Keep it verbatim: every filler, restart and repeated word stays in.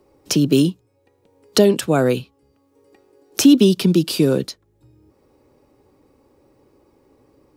T B. Don't worry. T B can be cured.